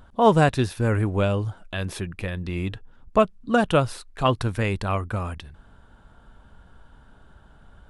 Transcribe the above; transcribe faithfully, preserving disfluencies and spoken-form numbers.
"All that is very well," answered Candide, "but let us cultivate our garden."